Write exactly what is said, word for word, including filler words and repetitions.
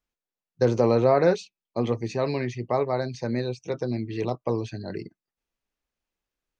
Des d'aleshores, els oficials municipals varen ser més estretament vigilats per la senyoria.